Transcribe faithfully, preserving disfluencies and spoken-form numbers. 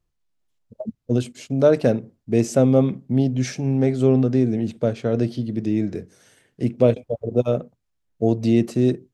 Alışmışım derken beslenmemi düşünmek zorunda değildim. İlk başlardaki gibi değildi. İlk başlarda o diyeti